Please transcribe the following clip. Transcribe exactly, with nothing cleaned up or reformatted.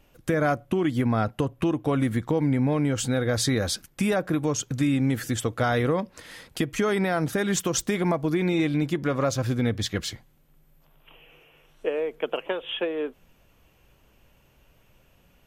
τερατούργημα το τουρκο-λιβικό μνημόνιο συνεργασίας. Τι ακριβώς διηνύφθη στο Κάιρο και ποιο είναι, αν θέλεις, το στίγμα που δίνει η ελληνική πλευρά σε αυτή την επίσκεψη? Ε, καταρχάς, ε,